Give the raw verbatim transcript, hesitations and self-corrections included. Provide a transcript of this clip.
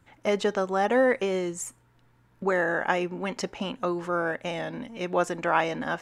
edge of the letter is where I went to paint over and it wasn't dry enough.